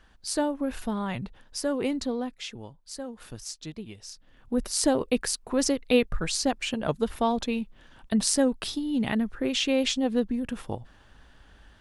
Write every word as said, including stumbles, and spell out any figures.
so refined, so intellectual, so fastidious, with so exquisite a perception of the faulty, and so keen an appreciation of the beautiful.